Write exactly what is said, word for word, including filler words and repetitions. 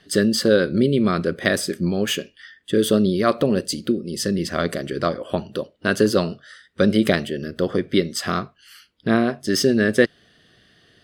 侦测 minima 的 passive motion， 就是说你要动了几度你身体才会感觉到有晃动，那这种本体感觉呢都会变差。那只是呢在